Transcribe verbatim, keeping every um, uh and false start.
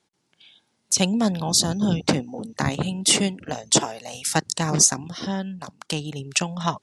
請問我想去屯門大興村良才里佛教沈香林紀念中學